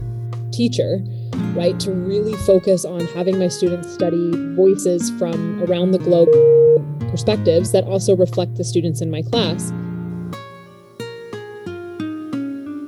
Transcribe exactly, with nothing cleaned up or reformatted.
teacher, right, to really focus on having my students study voices from around the globe, perspectives that also reflect the students in my class.